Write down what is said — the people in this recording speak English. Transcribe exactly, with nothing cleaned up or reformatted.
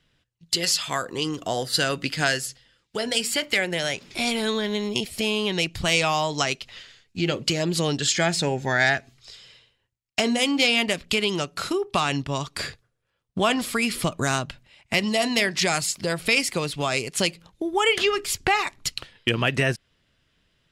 disheartening also because when they sit there and they're like, I don't want anything, and they play all like, you know, damsel in distress over it, and then they end up getting a coupon book, one free foot rub, and then they're just, their face goes white. It's like, well, what did you expect? You know, my dad's